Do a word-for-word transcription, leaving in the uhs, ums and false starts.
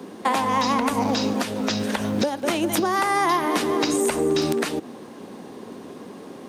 But think twice.